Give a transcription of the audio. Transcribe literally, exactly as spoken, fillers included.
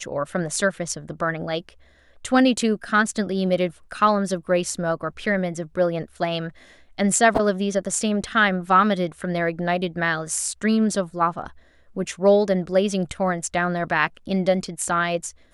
or from the surface of the burning lake. twenty-two constantly emitted columns of gray smoke or pyramids of brilliant flame, and several of these at the same time vomited from their ignited mouths streams of lava, which rolled in blazing torrents down their back, indented sides,